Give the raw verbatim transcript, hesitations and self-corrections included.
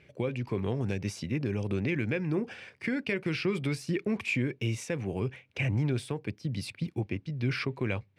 Pourquoi, du comment, on a décidé de leur donner le même nom que quelque chose d'aussi onctueux et savoureux qu'un innocent petit biscuit aux pépites de chocolat.